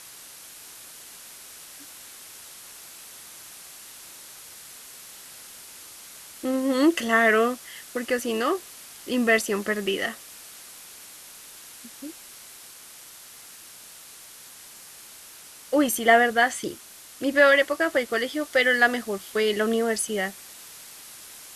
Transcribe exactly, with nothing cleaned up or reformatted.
Ujú, claro, porque si no, inversión perdida. Ujú. Uy, sí, la verdad sí. Mi peor época fue el colegio, pero la mejor fue la universidad.